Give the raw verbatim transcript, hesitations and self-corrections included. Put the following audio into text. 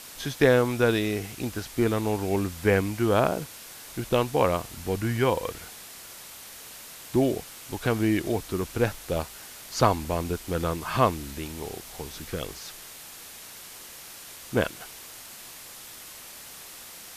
system där det inte spelar någon roll vem du är, utan bara vad du gör. Då, då kan vi återupprätta sambandet mellan handling och konsekvens. Men